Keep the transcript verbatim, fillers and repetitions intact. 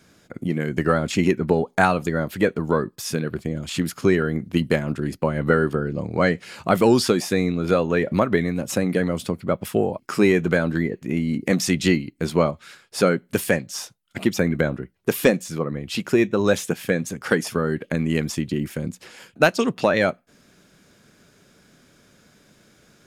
you know, the ground. She hit the ball out of the ground. Forget the ropes and everything else. She was clearing the boundaries by a very, very long way. I've also seen Lizelle Lee, it might have been in that same game I was talking about before, clear the boundary at the M C G as well. So the fence. I keep saying the boundary. The fence is what I mean. She cleared the Leicester fence at Crease Road and the M C G fence. That sort of player